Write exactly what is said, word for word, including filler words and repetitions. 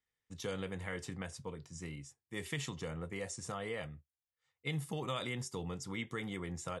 the Journal of Inherited Metabolic Disease, the official journal of the S S I E M. In fortnightly instalments, we bring you insight